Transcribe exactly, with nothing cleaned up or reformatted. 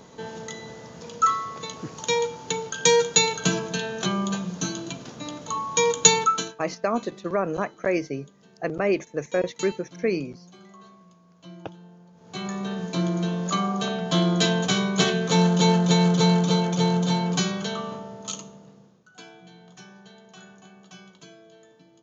I started to run like crazy and made for the first group of trees.